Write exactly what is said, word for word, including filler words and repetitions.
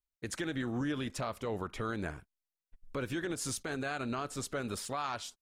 It's going to be really tough to overturn that. But if you're going to suspend that and not suspend the slash,